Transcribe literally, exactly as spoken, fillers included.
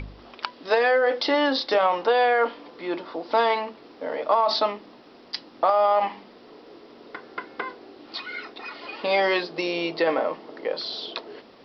There it is down there. Beautiful thing. Very awesome. Um, here is the demo, I guess.